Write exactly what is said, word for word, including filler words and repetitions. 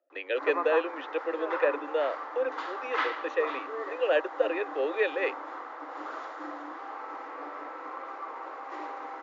നിങ്ങൾക്ക് എന്തായാലും ഇഷ്ടപ്പെടുമെന്ന് കരുതുന്ന ഒരു പുതിയ നൃത്തശൈലി നിങ്ങൾ അടുത്തറിയാൻ പോവുകയല്ലേ?